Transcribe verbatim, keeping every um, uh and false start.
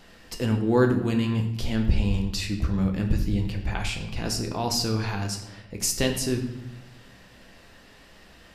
an award-winning campaign to promote empathy and compassion. CASLI also has extensive